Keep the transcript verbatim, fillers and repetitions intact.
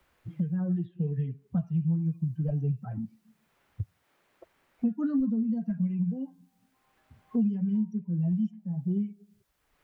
generales sobre el patrimonio cultural del país. Recuerdo cuando vine a Tacuarembó, obviamente con la lista de